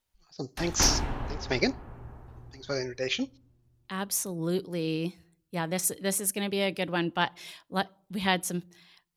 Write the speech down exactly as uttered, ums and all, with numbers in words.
Awesome. Thanks. Thanks, Megan. Thanks for the invitation. Absolutely. Yeah, this this is going to be a good one. But let, we had some